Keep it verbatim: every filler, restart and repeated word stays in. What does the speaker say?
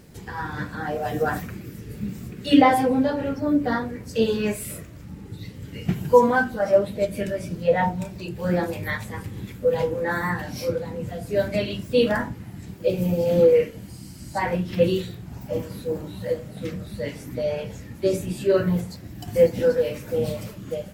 a, a evaluar. Y la segunda pregunta es, ¿cómo actuaría usted si recibiera algún tipo de amenaza por alguna organización delictiva eh, para ingerir en sus, en sus este, decisiones dentro de este... De